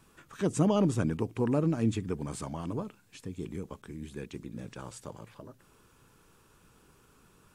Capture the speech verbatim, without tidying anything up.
Fakat zamanımız hani doktorların aynı şekilde buna zamanı var. İşte geliyor bakıyor yüzlerce binlerce hasta var falan.